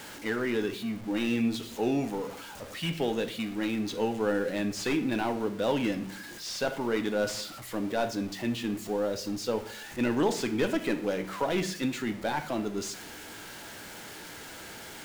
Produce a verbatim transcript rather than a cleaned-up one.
area that he reigns over, a people that he reigns over, and Satan and our rebellion separated us from God's intention for us. And so in a real significant way, Christ's entry back onto this